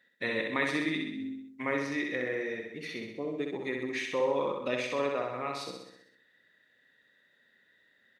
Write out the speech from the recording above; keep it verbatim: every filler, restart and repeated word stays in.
É, mas ele, mas é, enfim, com o decorrer do histó- da história da raça,